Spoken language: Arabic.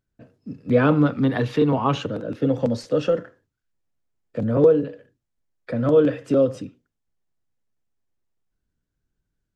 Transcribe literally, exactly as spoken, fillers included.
يا عم من ألفين وعشرة ل ألفين وخمستاشر كان هو ال... كان هو الاحتياطي.